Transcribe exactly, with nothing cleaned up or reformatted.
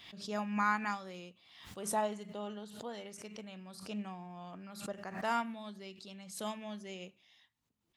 energía humana o de, pues sabes, de todos los poderes que tenemos que no nos percatamos, de quiénes somos, de